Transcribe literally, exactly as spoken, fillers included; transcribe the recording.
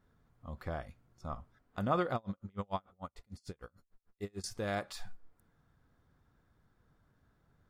Okay, so another element we might want to consider is that